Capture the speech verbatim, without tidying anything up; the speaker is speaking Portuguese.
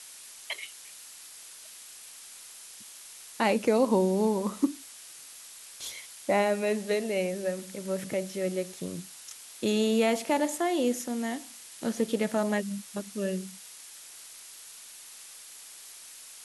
Ai, que horror. Ah, mas beleza. Eu vou ficar de olho aqui. E acho que era só isso, né? Ou você queria falar mais alguma coisa?